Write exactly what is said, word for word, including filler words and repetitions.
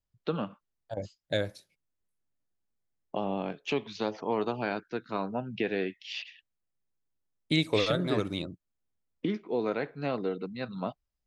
Değil mi? Evet. Evet. Aa, çok güzel. Orada hayatta kalmam gerek. İlk olarak ne Şimdi alırdın yanına? ilk olarak ne alırdım yanıma?